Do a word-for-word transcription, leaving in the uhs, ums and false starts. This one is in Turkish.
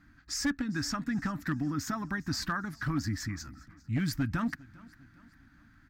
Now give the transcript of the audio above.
Sip into something comfortable to celebrate the start of cozy season. Use the Dunk